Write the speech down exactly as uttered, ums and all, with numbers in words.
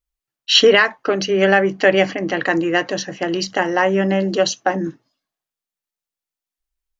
Chirac consiguió la victoria frente al candidato socialista Lionel Jospin.